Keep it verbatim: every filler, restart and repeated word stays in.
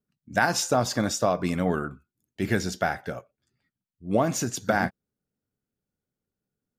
that stuff's going to stop being ordered because it's backed up. Once it's backed,